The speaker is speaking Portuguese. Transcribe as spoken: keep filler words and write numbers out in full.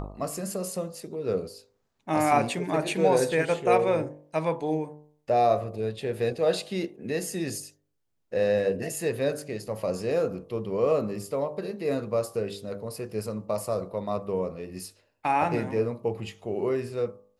uma sensação de segurança. A, Assim, atim- a inclusive durante o atmosfera tava, show, tava boa. tava durante o evento. Eu acho que nesses, é, nesses eventos que eles estão fazendo todo ano, eles estão aprendendo bastante, né? Com certeza ano passado com a Madonna, eles Ah, não. aprenderam um pouco de coisa.